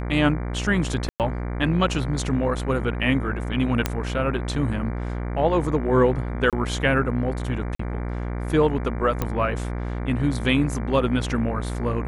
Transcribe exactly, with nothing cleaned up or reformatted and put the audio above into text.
And, strange to tell, and much as Mister Morris would have been angered if anyone had foreshadowed it to him, all over the world there were scattered a multitude of people, filled with the breath of life, in whose veins the blood of Mister Morris flowed.